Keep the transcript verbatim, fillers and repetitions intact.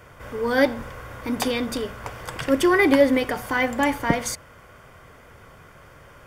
wood, and T N T. So what you want to do is make a five by five